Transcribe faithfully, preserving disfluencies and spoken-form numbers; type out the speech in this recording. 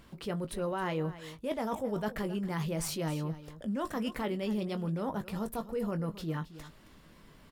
kia mutwe wayo yendaga kugutha kagi na hĩa ciayo no kagi kari na ihenya muno gakihota kwihonokia